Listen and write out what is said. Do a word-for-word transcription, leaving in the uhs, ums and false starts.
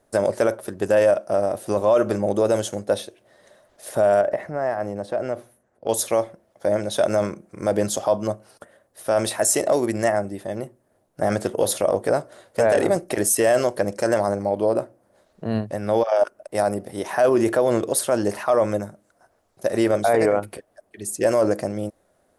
زي ما قلت لك في البداية، آه، في الغرب الموضوع ده مش منتشر. فاحنا يعني نشأنا في أسرة، فاهم، نشأنا ما بين صحابنا، فمش حاسين قوي بالنعم دي، فاهمني، نعمة الأسرة أو كده. كان تقريبا فعلا. كريستيانو كان يتكلم عن الموضوع ده، امم. إن هو يعني بيحاول يكون الأسرة اللي اتحرم منها. تقريبا مش فاكر ايوه. كان كريستيانو ولا كان مين.